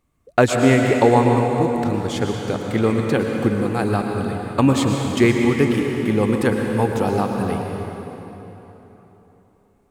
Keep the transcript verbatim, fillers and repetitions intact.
ꯑꯖꯃꯤꯔꯒꯤ ꯑꯋꯥꯡ ꯅꯣꯡꯄꯣꯛ ꯊꯪꯕ ꯁꯔꯨꯛꯇ ꯀꯤꯂꯣꯃꯤꯇꯔ ꯀꯨꯟꯃꯉꯥ ꯂꯥꯞꯅ ꯂꯩ ꯑꯃꯁꯨꯡ ꯖꯢꯄꯨꯔꯗꯒꯤ ꯀꯤꯂꯣꯃꯤꯇꯔ ꯃꯧꯗ꯭ꯔꯥ ꯂꯥꯞꯅ ꯂꯩ꯫